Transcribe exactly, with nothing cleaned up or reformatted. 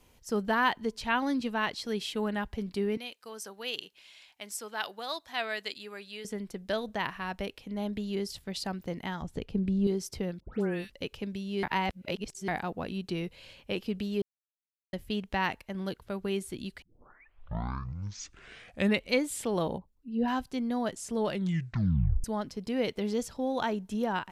so that the challenge of actually showing up and doing it goes away. And so that willpower that you were using to build that habit can then be used for something else. It can be used to improve. It can be used at what you do. It could be used to feedback and look for ways that you can. And it is slow. You have to know it's slow and you don't want to do it. There's this whole idea